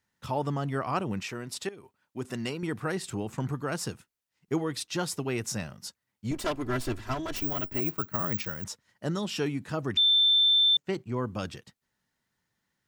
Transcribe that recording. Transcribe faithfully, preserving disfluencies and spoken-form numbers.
Call them on your auto insurance too with the Name Your Price tool from Progressive. It works just the way it sounds. You tell Progressive how much you want to pay for car insurance, and they'll show you coverage fit your budget.